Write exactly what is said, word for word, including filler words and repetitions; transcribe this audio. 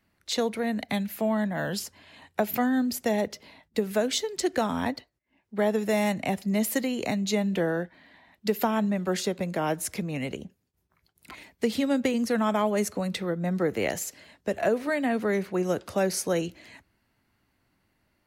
children and foreigners, affirms that devotion to God, rather than ethnicity and gender, define membership in God's community. The human beings are not always going to remember this, but over and over, if we look closely,